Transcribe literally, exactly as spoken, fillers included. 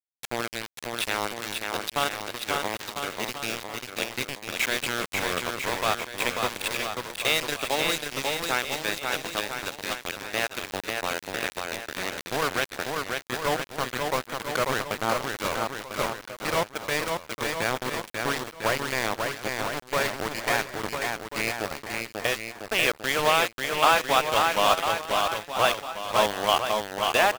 treasure or a robot, and there's only the only time spent the massive multiplier. More red, more red, you're going from the government, but not a government. Get off the bed, off the bed, down with it, right now, right now. Play what you have, what you have, game, and you realize, realize, watch a lot, a lot, like a lot, a lot. That